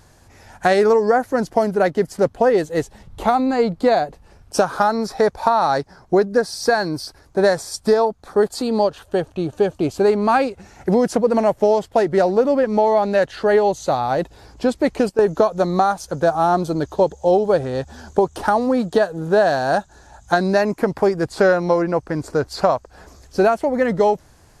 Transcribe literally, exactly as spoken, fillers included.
A little reference point that I give to the players is, can they get to hands hip high with the sense that they're still pretty much fifty fifty. So they might, if we were to put them on a force plate, be a little bit more on their trail side, just because they've got the mass of their arms and the club over here. But can we get there and then complete the turn loading up into the top? So that's what we're going to go for.